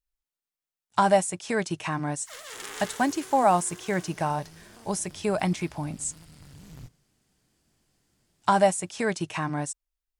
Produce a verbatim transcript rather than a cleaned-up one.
Are there security cameras, a twenty-four hour security guard, or secure entry points? Are there security cameras,